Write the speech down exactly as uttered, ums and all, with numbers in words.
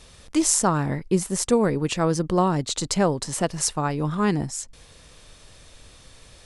This, sire, is the story which I was obliged to tell to satisfy your highness.